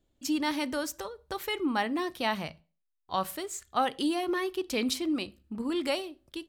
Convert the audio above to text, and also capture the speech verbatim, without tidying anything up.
जीना है दोस्तों, तो फिर मरना क्या है। ऑफिस और ई एम आई की टेंशन में भूल गए कि